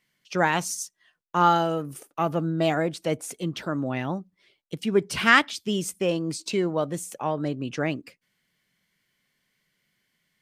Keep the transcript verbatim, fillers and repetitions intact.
stress of, of a marriage that's in turmoil, if you attach these things to, well, this all made me drink.